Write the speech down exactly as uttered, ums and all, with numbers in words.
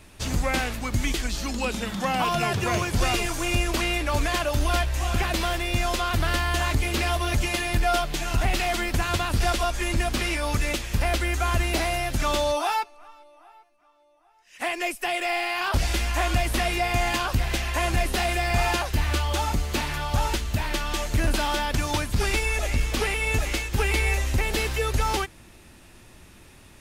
You ride with me cause you wasn't riding. All I do is win, win, win, no matter what. Got money on my mind, I can never get it up. And every time I step up in the building, everybody hands go up. And they stay there, and they say yeah, and they stay there. Cause all I do is win, win, win. And if you go